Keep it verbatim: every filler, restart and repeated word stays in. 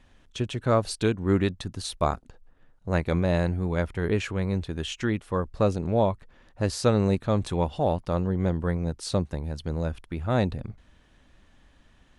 Chichikov stood rooted to the spot, like a man who, after issuing into the street for a pleasant walk, has suddenly come to a halt on remembering that something has been left behind him.